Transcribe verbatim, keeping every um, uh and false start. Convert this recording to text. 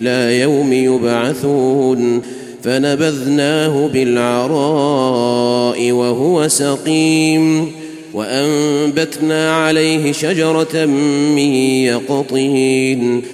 إلى يوم يبعثون فنبذناه بالعراء وهو سقيم وأنبتنا عليه شجرة من يقطين